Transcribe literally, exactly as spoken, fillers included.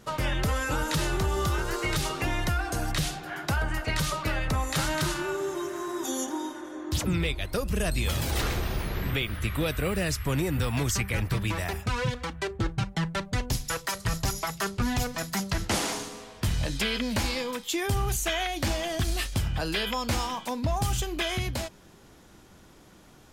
Megatop Radio. veinticuatro horas poniendo música en tu vida. I didn't hear what you were saying. I live on all emotion, baby.